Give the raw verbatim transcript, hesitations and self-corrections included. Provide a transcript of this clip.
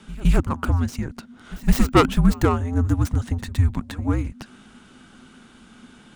He had not come as yet. Missus Butcher was dying, and there was nothing to do but to wait.